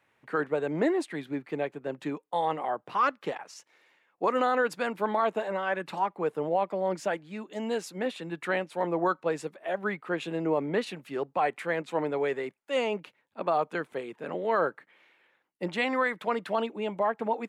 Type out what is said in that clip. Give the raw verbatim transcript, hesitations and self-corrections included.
encouraged by the ministries we've connected them to on our podcasts. What an honor it's been for Martha and I to talk with and walk alongside you in this mission to transform the workplace of every Christian into a mission field by transforming the way they think about their faith and work. In January of twenty twenty, we embarked on what we